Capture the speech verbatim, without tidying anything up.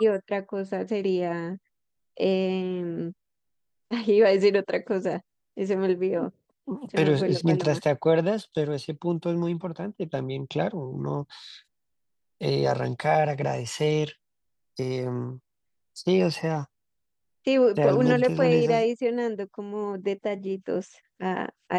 Y otra cosa sería, em, iba a decir otra cosa y se me olvidó, se me Pero es, fue la es mientras paloma. te acuerdas, pero ese punto es muy importante también, claro, uno eh, arrancar, agradecer, em, sí, o sea, Sí, u- pu- uno le realmente son puede ir esas, adicionando como detallitos a, a